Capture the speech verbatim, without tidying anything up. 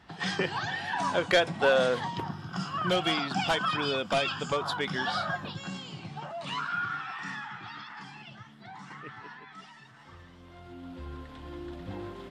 I've got the movies piped through the bike, the boat speakers.